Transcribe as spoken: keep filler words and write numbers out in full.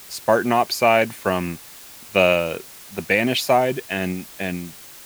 Spartan Ops side from the the Banished side, and and